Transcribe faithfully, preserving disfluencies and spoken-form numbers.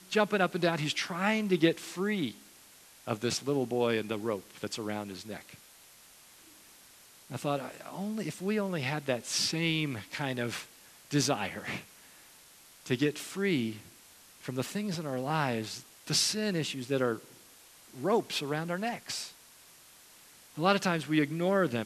jumping up and down. He's trying to get free of this little boy and the rope that's around his neck. I thought, only if we only had that same kind of desire to get free from the things in our lives, the sin issues that are ropes around our necks. A lot of times we ignore them.